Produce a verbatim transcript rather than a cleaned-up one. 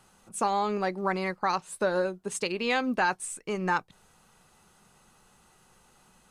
song, like running across the, the stadium, that's in that.